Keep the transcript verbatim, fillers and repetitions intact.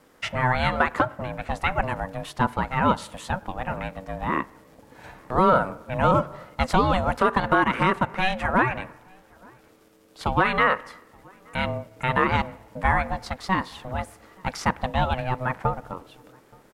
Sherry and my company, because they would never do stuff like that. Oh, it's too simple. We don't need to do that. Wrong, you know? It's only, we're talking about a half a page of writing. So why not? And, and I had very good success with acceptability of my protocols.